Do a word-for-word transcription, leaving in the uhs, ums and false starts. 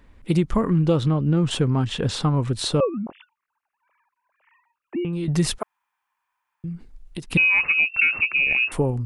A department does not know so much as some of its sub. Despite it can form.